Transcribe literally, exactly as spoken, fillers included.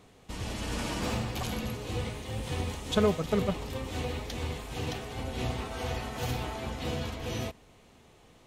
चलो ऊपर, चलो ऊपर।